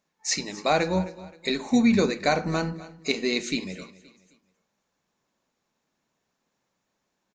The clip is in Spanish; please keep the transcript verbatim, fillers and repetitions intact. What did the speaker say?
Sin embargo, el júbilo de Cartman es de efímero.